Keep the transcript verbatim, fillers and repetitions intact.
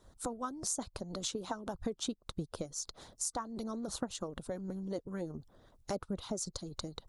For one second, as she held up her cheek to be kissed, standing on the threshold of her moonlit room, Edward hesitated.